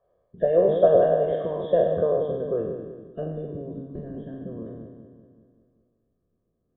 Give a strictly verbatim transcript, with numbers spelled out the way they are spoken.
They also only scored seven goals in the group, only more than Pino San Giorgio.